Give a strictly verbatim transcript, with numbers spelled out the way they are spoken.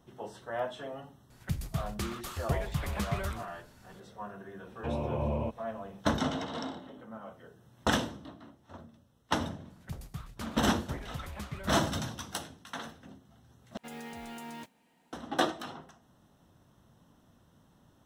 people scratching on these shelves from the outside. I just wanted to be the first to finally take them out here.